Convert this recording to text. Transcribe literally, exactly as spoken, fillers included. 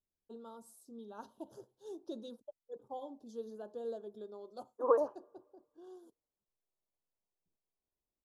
tellement similaires que des fois, je me trompe puis je les appelle avec le nom de l'autre. Ouais.